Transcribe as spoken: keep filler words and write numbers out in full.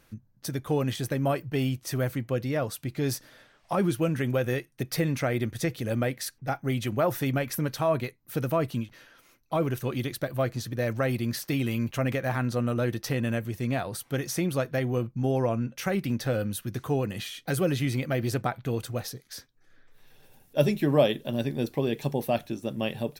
to the Cornish as they might be to everybody else, because I was wondering whether the tin trade in particular makes that region wealthy, makes them a target for the Vikings. I would have thought you'd expect Vikings to be there raiding, stealing, trying to get their hands on a load of tin and everything else. But it seems like they were more on trading terms with the Cornish, as well as using it maybe as a backdoor to Wessex. I think you're right. And I think there's probably a couple of factors that might help